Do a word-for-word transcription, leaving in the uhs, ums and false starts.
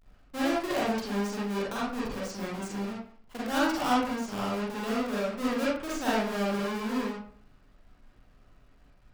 Local editors of the Omnibus magazine had gone to Arkansas with the Nova who looked beside them and knew.